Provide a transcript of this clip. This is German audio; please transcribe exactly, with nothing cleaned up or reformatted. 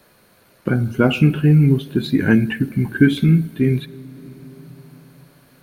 Beim Flaschendrehen musste sie einen Typen küssen, den sie